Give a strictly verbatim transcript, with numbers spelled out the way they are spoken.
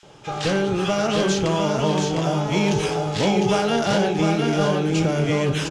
دلبر و شاه امیر موبل علی الکبیر